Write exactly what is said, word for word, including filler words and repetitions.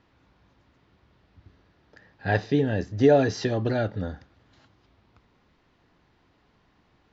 афина сделай все обратно